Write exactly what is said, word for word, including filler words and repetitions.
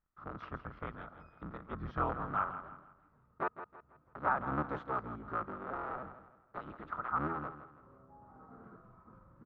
Frans je beginnen in de, in de zomermaanden. Ja, die moet dus door die, door die, uh, ja, je kunt gewoon hangen.